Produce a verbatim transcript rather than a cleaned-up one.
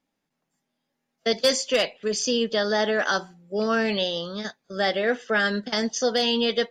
The district received a letter of warning letter from Pennsylvania